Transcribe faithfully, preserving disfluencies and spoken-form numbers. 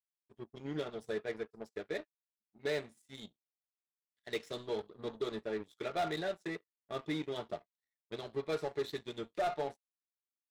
plutôt connu là, on ne savait pas exactement ce qu'il y avait, même si Alexandre Mogdon est arrivé jusque là-bas, mais l'Inde, c'est un pays lointain. Maintenant, on ne peut pas s'empêcher de ne pas penser